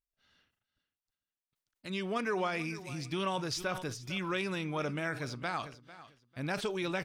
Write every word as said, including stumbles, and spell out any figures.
And you wonder why he, he's doing all this stuff that's derailing what America's about. And that's what we elect